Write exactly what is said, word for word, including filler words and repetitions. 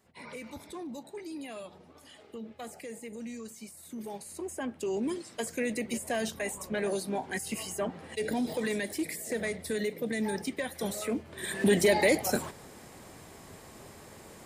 Et pourtant, beaucoup l'ignorent. Donc, parce qu'elles évoluent aussi souvent sans symptômes, parce que le dépistage reste malheureusement insuffisant. Les grandes problématiques, ça va être les problèmes d'hypertension, de diabète.